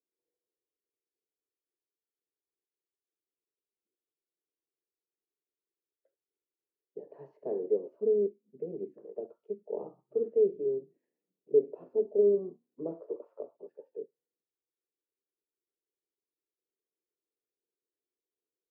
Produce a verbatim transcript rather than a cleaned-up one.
いや、確かに、でもそれ便利ですよね。だから結構 Apple 製品、え、パソコン、Mac とかですかもしかして。